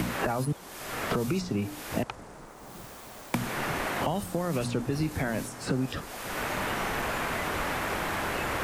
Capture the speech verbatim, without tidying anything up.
thousands for obesity. And all four of us are busy parents, so we t-